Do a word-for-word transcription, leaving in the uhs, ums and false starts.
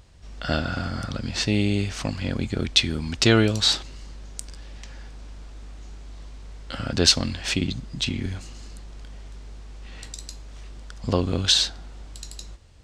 Uh, let me see, from here we go to materials. Uh, this one, V G logos.